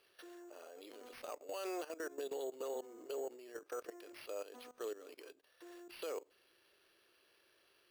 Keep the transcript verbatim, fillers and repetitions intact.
Uh, and even if it's not one hundred middle, mill, millimeter perfect, it's, uh, it's really, really good. So,